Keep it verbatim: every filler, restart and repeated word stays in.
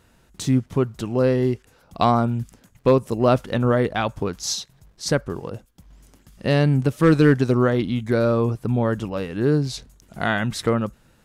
to put delay on both the left and right outputs separately. And the further to the right you go, the more delay it is. Alright, I'm just going to